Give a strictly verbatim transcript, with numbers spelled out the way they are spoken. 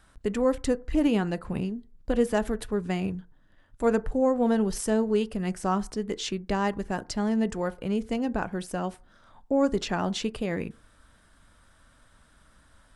The dwarf took pity on the queen, but his efforts were vain, for the poor woman was so weak and exhausted that she died without telling the dwarf anything about herself or the child she carried.